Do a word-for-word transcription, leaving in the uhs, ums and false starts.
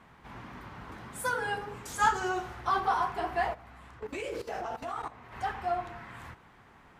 Salut. Salut. On va à café? Oui, je t'attends. D'accord.